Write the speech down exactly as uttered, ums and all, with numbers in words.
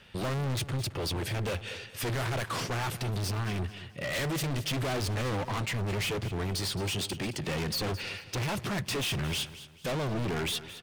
learn these principles. We've had to figure out how to craft and design everything that you guys know EntreLeadership and Ramsey Solutions to be today. And so to have practitioners, fellow leaders,